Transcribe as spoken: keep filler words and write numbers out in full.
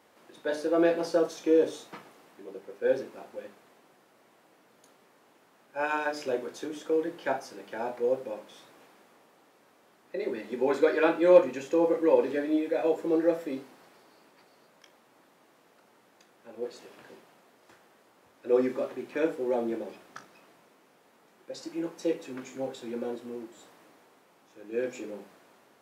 It's best if I make myself scarce. Your mother prefers it that way. Ah, it's like we're two scolded cats in a cardboard box. Anyway, you've always got your Auntie Audrey just over at road if you ever need to get out from under her feet. I know it's difficult. I know you've got to be careful around your mum. Best if you not take too much notice of your man's moods. It's her nerves, you know.